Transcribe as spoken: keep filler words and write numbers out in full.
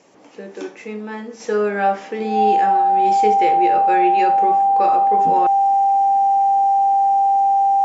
two to three months. So roughly, um, it says that we are already approved, got approved on